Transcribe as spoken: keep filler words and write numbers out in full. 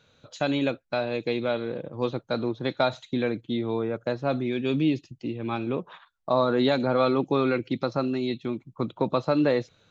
अच्छा नहीं लगता है कई बार। हो सकता है दूसरे कास्ट की लड़की हो या कैसा भी हो, जो भी स्थिति है मान लो, और या घर वालों को लड़की पसंद नहीं है, चूंकि खुद को पसंद है,